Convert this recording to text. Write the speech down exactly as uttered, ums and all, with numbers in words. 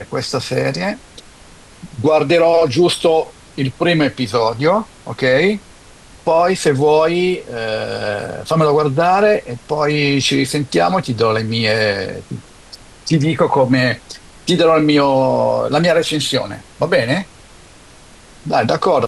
questa serie. Guarderò giusto il primo episodio, ok? Poi se vuoi eh, fammelo guardare e poi ci risentiamo e ti do le mie, ti dico come, ti darò il mio, la mia recensione, va bene? Dai, d'accordo.